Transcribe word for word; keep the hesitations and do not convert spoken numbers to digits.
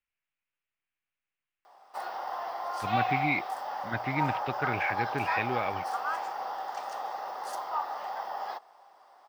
طب ما تيجي ما تيجي نفتكر الحاجات الحلوة أو